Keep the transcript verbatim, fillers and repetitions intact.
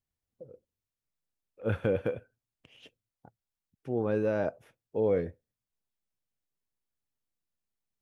Pô, mas é. Oi.